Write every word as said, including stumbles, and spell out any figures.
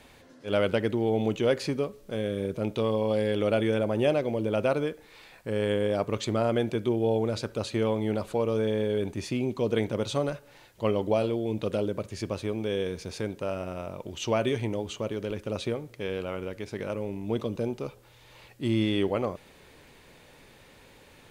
La verdad que tuvo mucho éxito, eh, tanto el horario de la mañana como el de la tarde. Eh, aproximadamente tuvo una aceptación y un aforo de veinticinco o treinta personas, con lo cual hubo un total de participación de sesenta usuarios y no usuarios de la instalación, que la verdad que se quedaron muy contentos. Y bueno,